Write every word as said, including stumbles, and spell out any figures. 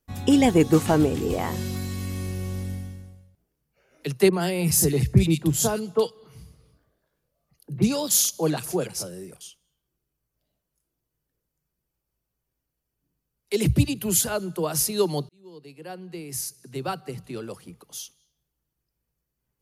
y la de tu familia. El tema es el Espíritu Santo, Dios o la fuerza de Dios. El Espíritu Santo ha sido motivo de grandes debates teológicos.